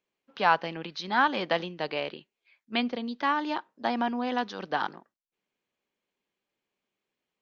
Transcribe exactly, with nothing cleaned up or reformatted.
Doppiata in originale da Linda Gary, mentre in Italia da Emanuela Giordano.